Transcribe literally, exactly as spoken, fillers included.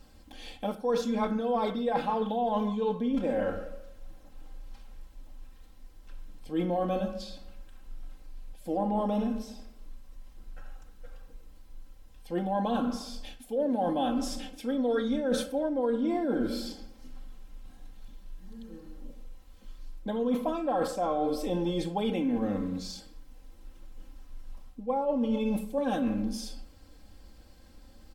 And of course, you have no idea how long you'll be there. Three more minutes? Four more minutes? Three more months? Four more months? Three more years? Four more years? Now, when we find ourselves in these waiting rooms, well-meaning friends